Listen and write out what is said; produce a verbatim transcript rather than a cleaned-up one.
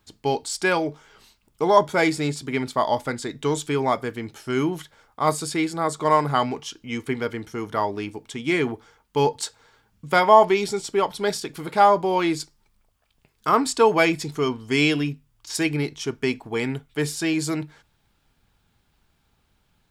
But still, a lot of praise needs to be given to that offense. It does feel like they've improved as the season has gone on. How much you think they've improved, I'll leave up to you. But there are reasons to be optimistic for the Cowboys. I'm still waiting for a really signature big win this season.